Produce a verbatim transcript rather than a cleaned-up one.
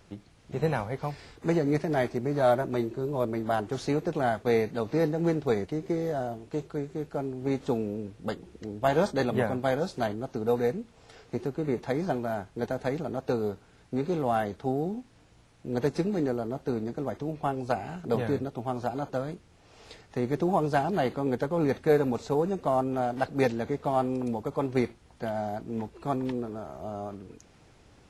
Như thế nào hay không? Bây giờ như thế này thì bây giờ đó mình cứ ngồi mình bàn chút xíu, tức là về đầu tiên nó nguyên thủy cái cái cái cái, cái con vi trùng bệnh virus, đây là một yeah. con virus này nó từ đâu đến? Thì thưa quý vị thấy rằng là người ta thấy là nó từ những cái loài thú, người ta chứng minh là nó từ những cái loài thú hoang dã, đầu yeah. tiên nó từ hoang dã nó tới. Thì cái thú hoang dã này con người ta có liệt kê ra một số những con, đặc biệt là cái con một cái con vịt, một con